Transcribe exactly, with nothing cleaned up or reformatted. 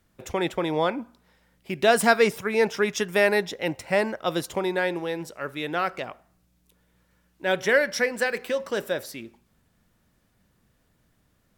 twenty twenty-one. He does have a three-inch reach advantage, and ten of his twenty-nine wins are via knockout. Now, Jared trains out of Killcliff F C.